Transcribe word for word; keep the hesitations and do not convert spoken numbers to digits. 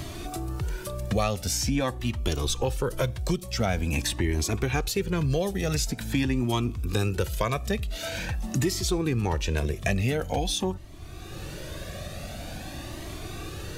While the C R P pedals offer a good driving experience and perhaps even a more realistic feeling one than the Fanatec, this is only marginally. And here also